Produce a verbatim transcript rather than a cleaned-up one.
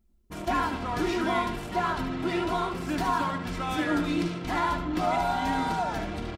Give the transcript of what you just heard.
Stop, we won't stop, we won't stop till we have more.